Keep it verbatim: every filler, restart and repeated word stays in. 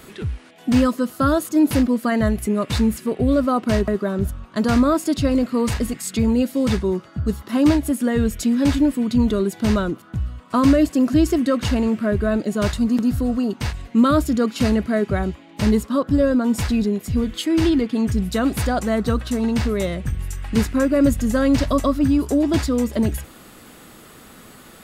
We offer fast and simple financing options for all of our programs, and our Master Trainer course is extremely affordable, with payments as low as two hundred fourteen dollars per month. Our most inclusive dog training program is our twenty-four week Master Dog Trainer program, and is popular among students who are truly looking to jumpstart their dog training career. This program is designed to offer you all the tools and experience